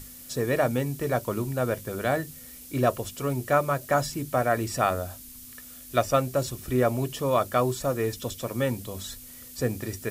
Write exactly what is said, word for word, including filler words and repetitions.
severamente la columna vertebral y la postró en cama casi paralizada. La santa sufría mucho a causa de estos tormentos, se entristeció